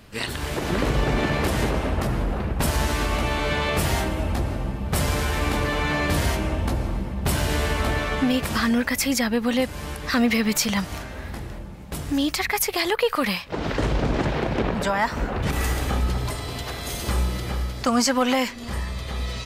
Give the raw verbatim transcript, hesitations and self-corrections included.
Gel. মেঘ ভানুর কাছেই যাবে বলে আমি ভেবেছিলাম। মেয়েটার কাছে গেল কি করে? জয়া, তুমি যে বললে